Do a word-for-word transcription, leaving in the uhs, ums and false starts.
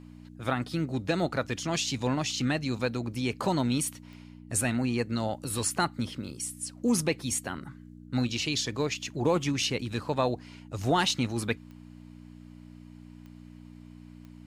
W rankingu demokratyczności i wolności mediów według The Economist zajmuje jedno z ostatnich miejsc. Uzbekistan. Mój dzisiejszy gość urodził się i wychował właśnie w Uzbekistanie.